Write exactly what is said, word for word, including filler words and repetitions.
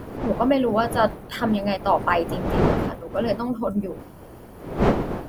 หนูก็ไม่รู้ว่าจะทำยังไงต่อไปจริง ๆ ค่ะ หนูก็เลยต้องทนอยู่